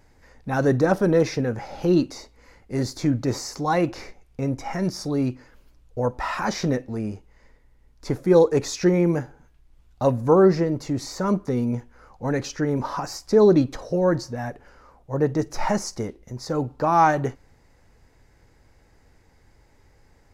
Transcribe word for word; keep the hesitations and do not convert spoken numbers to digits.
Now, the definition of hate is to dislike intensely or passionately, to feel extreme aversion to something or an extreme hostility towards that, or to detest it. And so God